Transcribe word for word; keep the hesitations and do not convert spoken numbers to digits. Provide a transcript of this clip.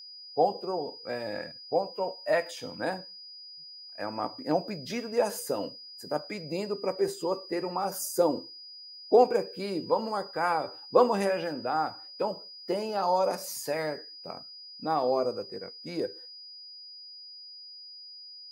Control, é, control action, né? É, uma, é um pedido de ação. Você está pedindo para a pessoa ter uma ação. Compre aqui, vamos marcar, vamos reagendar. Então, tem a hora certa. Na hora da terapia,